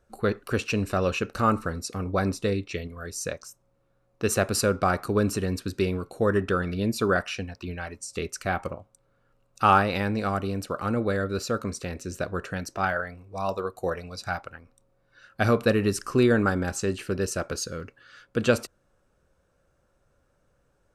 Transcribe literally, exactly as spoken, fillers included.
Christian Fellowship Conference on Wednesday, January sixth. This episode, by coincidence, was being recorded during the insurrection at the United States Capitol. I and the audience were unaware of the circumstances that were transpiring while the recording was happening. I hope that it is clear in my message for this episode, but just